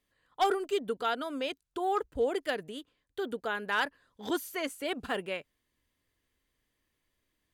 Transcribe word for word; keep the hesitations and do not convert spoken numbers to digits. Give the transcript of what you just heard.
اور ان کی دکانوں میں توڑ پھوڑ کر دی تو دکاندار غصے سے بھر گئے۔